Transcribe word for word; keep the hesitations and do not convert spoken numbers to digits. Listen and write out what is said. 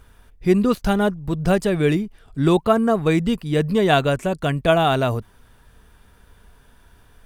हिंदुस्थानात बुद्धाच्या वेळी लोकांना वैदिक यज्ञयागाचा कंटाळा आला होता.